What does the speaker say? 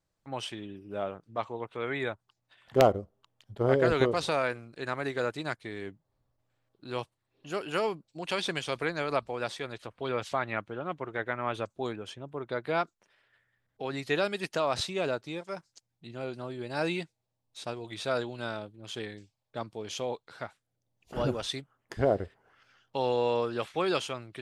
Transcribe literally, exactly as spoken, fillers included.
Como si la bajo costo de vida. Claro. Entonces Acá lo que eso, pasa en, en América Latina es que los, yo, yo muchas veces me sorprende ver la población de estos pueblos de España, pero no porque acá no haya pueblos, sino porque acá o literalmente está vacía la tierra y no, no vive nadie, salvo quizá alguna, no sé, campo de soja o algo así. claro. O los pueblos son, qué